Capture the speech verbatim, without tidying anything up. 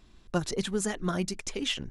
But it was at my dictation.